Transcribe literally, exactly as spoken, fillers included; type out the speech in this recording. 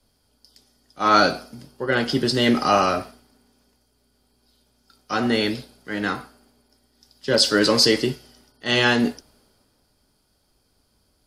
Uh, we're gonna keep his name uh, unnamed right now, just for his own safety. And